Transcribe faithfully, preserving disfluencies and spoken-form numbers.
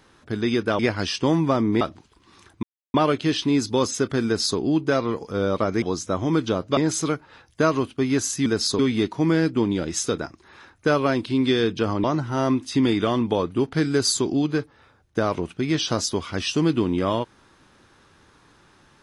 پله دعای هشتم و مل بود. مراکش نیز با سه پله صعود در رده دوازدهم جدول مصر در رتبه سی و یکم دنیا ایستادند. در رنکینگ جهانی هم تیم ایران با دو پله صعود در رتبه شصت و هشتم دنیا